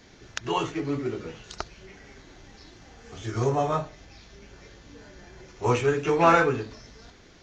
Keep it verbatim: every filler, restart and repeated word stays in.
दोस्त के मुंह पे लगा उसने कहा बाबा होश में क्यों मारा है मुझे?